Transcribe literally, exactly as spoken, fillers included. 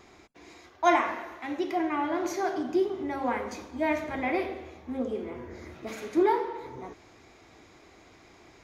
Hola, em dic Arnau Alonso i tinc nou anys i ara us parlaré d'un llibre que es titula